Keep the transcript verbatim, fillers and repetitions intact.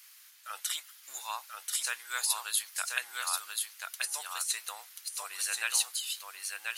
Un trip hurrah, un trip salua ce résultat admirable, ce résultat sans précédent dans les annales scientifiques, dans les annales